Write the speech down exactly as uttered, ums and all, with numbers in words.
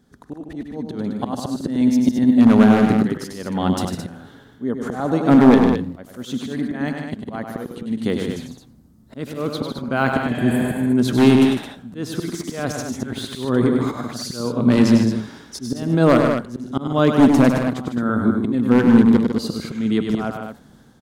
Cool people doing awesome things in and around the great state of Montana. We are proudly underwritten by First Security Bank and Blackfoot Communications. Hey folks, welcome back this week. This week's guest and her story are so amazing. Suzanne Miller is an unlikely tech entrepreneur who inadvertently built a social media platform